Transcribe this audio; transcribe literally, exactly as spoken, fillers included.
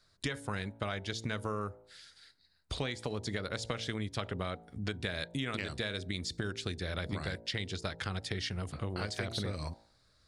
different, but I just never placed all it together, especially when you talked about the dead, you know, yeah. the dead as being spiritually dead. I think right. that changes that connotation of, of what's I think happening. So.